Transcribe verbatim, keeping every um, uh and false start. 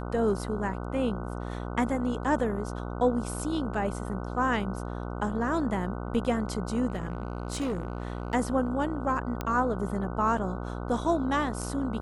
those who lack things, and then the others, always seeing vices and crimes around them, began to do them too. As when one rotten olive is in a bottle, the whole mass soon